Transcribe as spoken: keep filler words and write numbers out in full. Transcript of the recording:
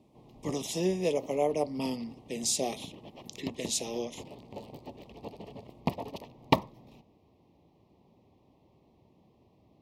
Procede de la palabra man, pensar, el pensador.